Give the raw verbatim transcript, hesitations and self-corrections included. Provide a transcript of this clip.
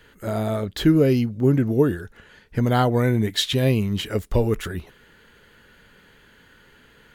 uh, to a wounded warrior. Him and I were in an exchange of poetry.